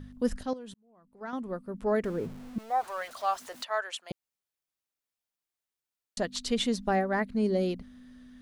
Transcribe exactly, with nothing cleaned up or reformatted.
with colors more, groundwork or broidery, never in cloth that Tartars make. Such tissues by Arachne laid.